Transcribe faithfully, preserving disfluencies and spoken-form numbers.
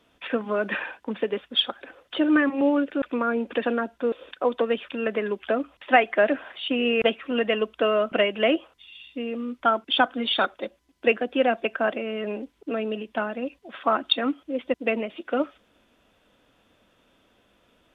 să văd cum se desfășoară. Cel mai mult m-a impresionat autovehiculele de luptă, Striker și vehiculele de luptă Bradley și TAP șaptezeci și șapte. Pregătirea pe care noi militari o facem este benefică.